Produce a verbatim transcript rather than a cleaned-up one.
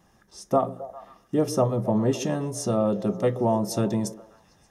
Start. You have some information, uh, the background settings.